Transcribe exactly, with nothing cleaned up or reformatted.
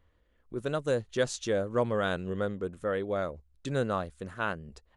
With another gesture Romoran remembered very well, dinner knife in hand,